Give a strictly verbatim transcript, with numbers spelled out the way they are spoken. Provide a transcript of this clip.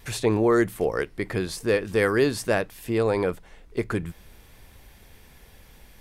interesting word for it, because there there is that feeling of it could